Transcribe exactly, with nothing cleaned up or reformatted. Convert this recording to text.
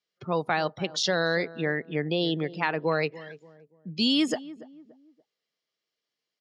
profile picture, your your name, your category. These